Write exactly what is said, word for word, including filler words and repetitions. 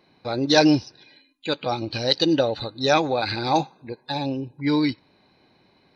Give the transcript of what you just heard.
vạn dân, cho toàn thể tín đồ Phật giáo hòa hảo được an vui.